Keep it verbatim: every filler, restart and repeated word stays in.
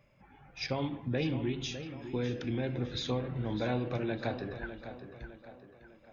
John Bainbridge fue el primer profesor nombrado para la cátedra.